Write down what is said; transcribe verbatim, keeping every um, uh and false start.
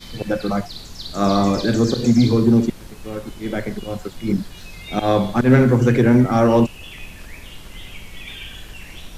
for that product. Uh, there was a T V whole, you know, way back in twenty fifteen. Uh, Anirban and Professor Kiran are also